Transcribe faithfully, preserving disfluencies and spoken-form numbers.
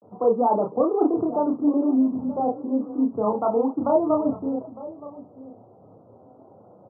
Rapaziada, quando você clicar no primeiro link que tá aqui na descrição, tá bom? Que vai levar você